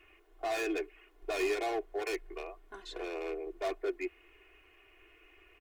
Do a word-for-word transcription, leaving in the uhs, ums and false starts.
ca elev. Dar era o poreclă uh, dată din